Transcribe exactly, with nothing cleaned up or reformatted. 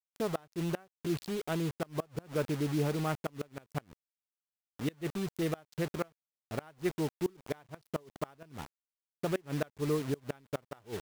बासिन्दा कृषि अनि सम्बद्ध गतिविधिहरूमा संलग्न छन्। यद्यपि सेवा क्षेत्र राज्यको कुल गार्हस्थ्य उत्पादनमा सबैभन्दा ठुलो योगदानकर्ता हो।